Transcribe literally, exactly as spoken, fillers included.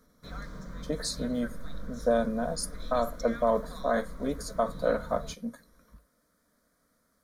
Chicks leave the nest at about five weeks after hatching.